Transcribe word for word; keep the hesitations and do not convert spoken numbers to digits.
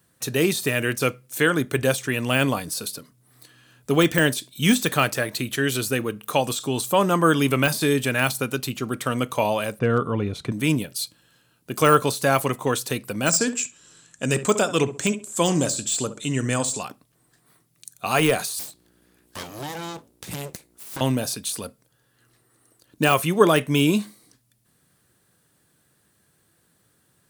today's standards, a fairly pedestrian landline system. The way parents used to contact teachers is they would call the school's phone number, leave a message, and ask that the teacher return the call at their earliest convenience. The clerical staff would, of course, take the message, and they put that little pink phone message slip in your mail slot. Ah, yes, the little pink phone message slip. Now, if you were like me,